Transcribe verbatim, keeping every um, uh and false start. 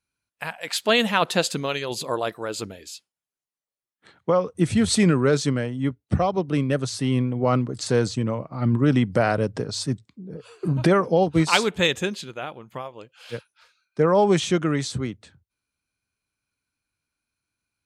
Explain how testimonials are like resumes. Well, if you've seen a resume, you've probably never seen one which says, you know, I'm really bad at this. It, they're always... I would pay attention to that one, probably. Yeah, they're always sugary sweet.